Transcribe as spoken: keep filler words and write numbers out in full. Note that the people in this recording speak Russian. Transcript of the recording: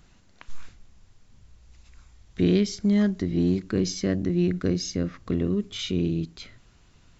песня двигайся двигайся включить